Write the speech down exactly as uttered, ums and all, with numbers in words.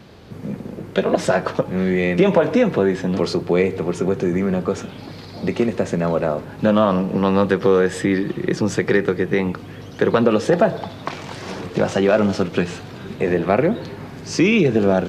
Pero lo saco. Muy bien. Tiempo al tiempo, dicen, ¿no? Por supuesto, por supuesto. Y dime una cosa. ¿De quién estás enamorado? No, no, no, no te puedo decir. Es un secreto que tengo. Pero cuando lo sepas, te vas a llevar una sorpresa. ¿Es del barrio? Sí, es del barrio.